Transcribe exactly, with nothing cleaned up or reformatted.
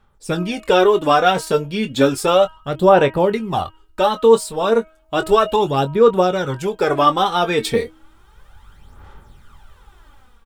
સંગીતકારો દ્વારા સંગીત જલસા અથવા રેકોર્ડિંગમાં કાં તો સ્વર અથવા તો વાદ્યો દ્વારા રજૂ કરવામાં આવે છે.